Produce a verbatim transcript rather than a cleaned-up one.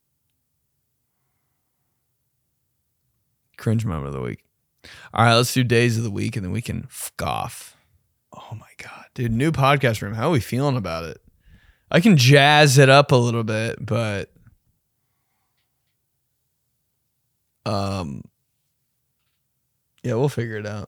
Cringe moment of the week. All right, let's do days of the week, and then we can fuck off. Oh, my God. Dude, new podcast room. How are we feeling about it? I can jazz it up a little bit, but um, yeah, we'll figure it out.